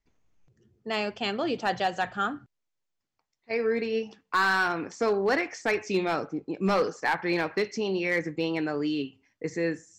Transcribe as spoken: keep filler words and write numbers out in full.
Nayo Campbell, Utah Jazz dot com. Hey, Rudy. Um, so what excites you most, most after, you know, fifteen years of being in the league? This is